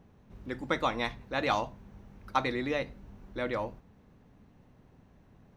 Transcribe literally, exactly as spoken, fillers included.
เดี๋ยวกูไปก่อนไงแล้วเดี๋ยวอัปเดตเรื่อยๆแล้วเดี๋ยว